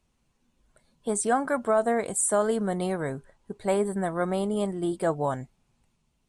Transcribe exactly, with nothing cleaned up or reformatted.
His younger brother is Sully Muniru, who plays in the Romanian Liga One.